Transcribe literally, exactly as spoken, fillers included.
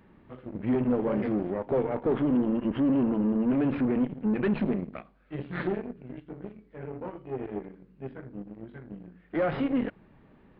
Vienna Wanju, encore je ne me souviens pas. Et Suède, justement, est le bord des Sardines. Et ainsi,